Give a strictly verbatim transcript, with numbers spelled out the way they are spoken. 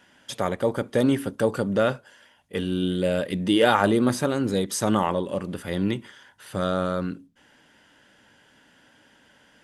على كوكب تاني، فالكوكب ده ال- الدقيقة عليه مثلا زي بسنة على الأرض، فاهمني؟ ف